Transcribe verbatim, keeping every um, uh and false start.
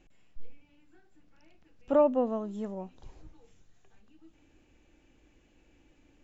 пробовал его